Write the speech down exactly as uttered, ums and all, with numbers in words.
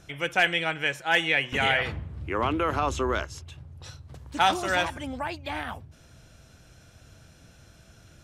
The timing on this. Ay, ay, ay. You're under house arrest. The house arrest. Happening right now.